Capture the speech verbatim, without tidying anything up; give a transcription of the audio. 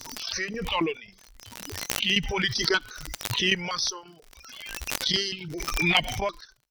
fii ñu toll nii kii politique ak kii maçon kii napp ak